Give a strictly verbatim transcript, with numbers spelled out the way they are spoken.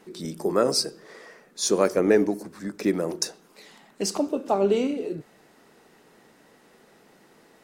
qui commence sera quand même beaucoup plus clémente. Est-ce qu'on peut parler